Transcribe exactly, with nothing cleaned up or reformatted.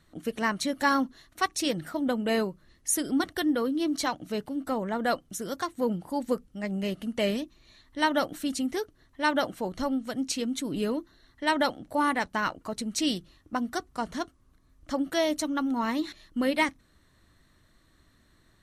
việc làm chưa cao, phát triển không đồng đều, sự mất cân đối nghiêm trọng về cung cầu lao động giữa các vùng, khu vực, ngành nghề kinh tế. Lao động phi chính thức, lao động phổ thông vẫn chiếm chủ yếu, lao động qua đào tạo có chứng chỉ, bằng cấp còn thấp. Thống kê trong năm ngoái mới đạt